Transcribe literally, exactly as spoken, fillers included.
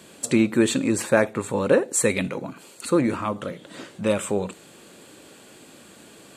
equation is factor for a second one. So you have to write. Therefore,